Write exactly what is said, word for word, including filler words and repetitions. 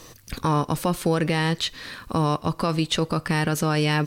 a, a faforgács, a, a kavicsok akár az aljában,